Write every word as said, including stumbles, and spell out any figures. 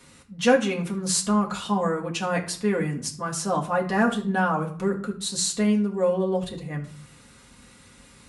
Judging from the stark horror which I experienced myself, I doubted now if Burke could sustain the role allotted him.